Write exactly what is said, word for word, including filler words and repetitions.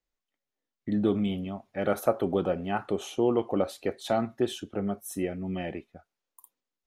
Il dominio era stato guadagnato solo con la schiacciante supremazia numerica.